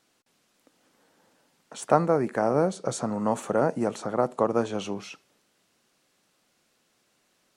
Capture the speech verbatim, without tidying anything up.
Estan dedicades a Sant Onofre i al Sagrat Cor de Jesús.